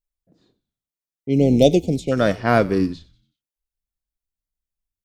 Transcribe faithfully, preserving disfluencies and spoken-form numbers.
You know, another concern I have is